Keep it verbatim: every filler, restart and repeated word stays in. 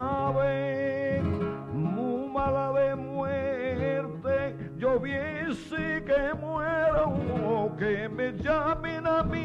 Muy mala de muerte, yo viese que muero, que me llamen a mí.